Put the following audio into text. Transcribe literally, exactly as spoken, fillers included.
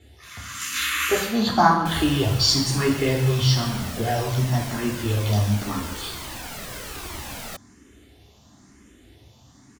Beth yw'ch barn chi am sut mae derwysion gweld unedau diogel yn blant?